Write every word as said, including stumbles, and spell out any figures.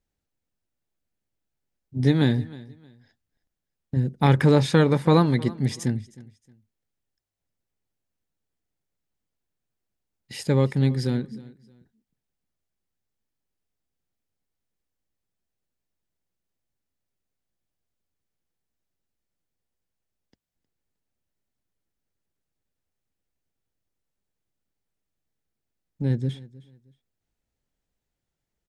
Değil mi? Evet, arkadaşlarla falan mı gitmiştin? İşte bak ne güzel. Nedir?